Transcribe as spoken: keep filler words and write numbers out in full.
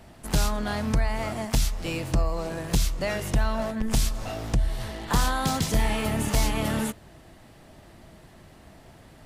I'm ready for their stones. I'll dance, dance.